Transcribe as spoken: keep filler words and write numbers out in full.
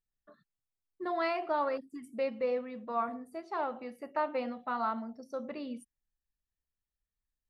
Não é igual esses bebê reborn. Você já ouviu? Você tá vendo falar muito sobre isso?